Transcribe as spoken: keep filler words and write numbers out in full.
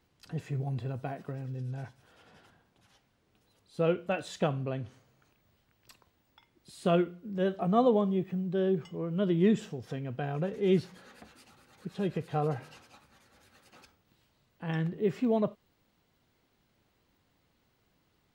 if you wanted a background in there. So that's scumbling. So there, another one you can do, or another useful thing about it, is we take a colour, and if you want to